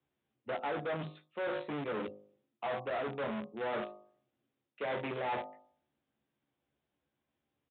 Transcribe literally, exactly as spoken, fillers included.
The album's first single of the album was "Cadillac".